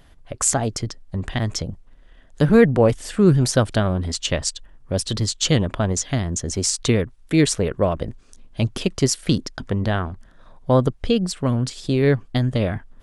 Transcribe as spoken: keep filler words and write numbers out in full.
excited and panting. The herd boy threw himself down on his chest, rested his chin upon his hands as he stared fiercely at Robin, and kicked his feet up and down, while the pigs roamed here and there,